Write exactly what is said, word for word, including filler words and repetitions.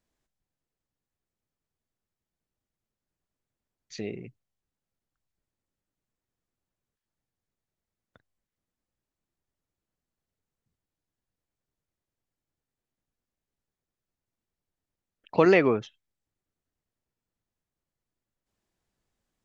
Sí, con Legos.